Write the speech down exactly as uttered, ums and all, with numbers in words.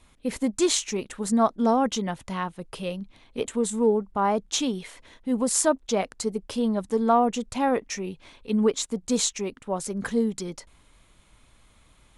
If the district was not large enough to have a king, it was ruled by a chief, who was subject to the king of the larger territory in which the district was included.